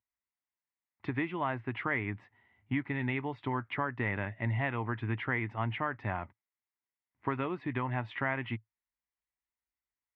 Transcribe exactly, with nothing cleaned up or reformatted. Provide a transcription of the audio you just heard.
To visualize the trades, you can enable stored chart data and head over to the Trades on Chart tab. For those who don't have strategy